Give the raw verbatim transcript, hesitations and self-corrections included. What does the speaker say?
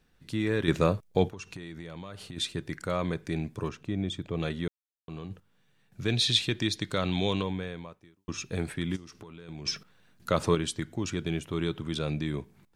Η έρηδα, όπως και η διαμάχη σχετικά με την προσκύνηση των Αγίων δεν συσχετίστηκαν μόνο με αιματηρούς εμφυλίους πολέμους, καθοριστικούς για την ιστορία του Βυζαντίου,